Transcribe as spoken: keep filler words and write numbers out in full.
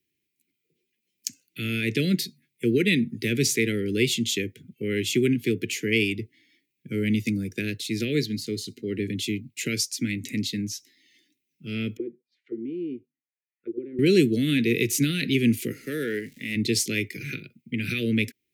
Uh, I don't, it wouldn't devastate our relationship, or she wouldn't feel betrayed or anything like that. She's always been so supportive and she trusts my intentions. Uh, but for me, what I really want, it's not even for her and just like, you know, how we'll make